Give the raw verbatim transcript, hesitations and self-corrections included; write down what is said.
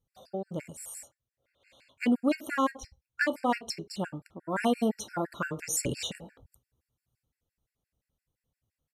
told us. And with that, I'd like to jump right into our conversation.